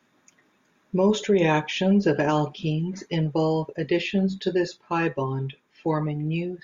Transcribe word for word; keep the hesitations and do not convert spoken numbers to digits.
Most reactions of alkenes involve additions to this pi bond, forming new